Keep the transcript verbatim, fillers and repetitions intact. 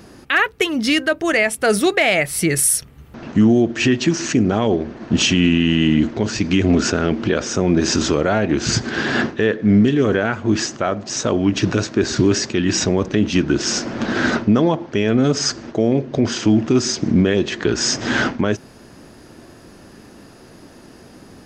atendida por estas U B Ss. E o objetivo final de conseguirmos a ampliação desses horários é melhorar o estado de saúde das pessoas que ali são atendidas. Não apenas com consultas médicas, mas